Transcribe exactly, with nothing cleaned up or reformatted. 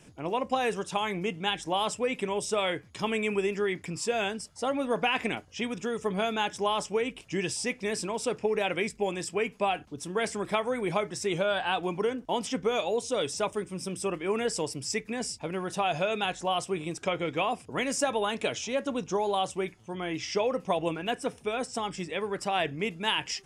And a lot of players retiring mid-match last week and also coming in with injury concerns. Starting with Rybakina. She withdrew from her match last week due to sickness and also pulled out of Eastbourne this week, but with some rest and recovery, we hope to see her at Wimbledon. Ons Jabeur also suffering from some sort of illness or some sickness, having to retire her match last week against Coco Gauff. Aryna Sabalenka, she had to withdraw last week from a shoulder problem, and that's the first time she's ever retired mid-match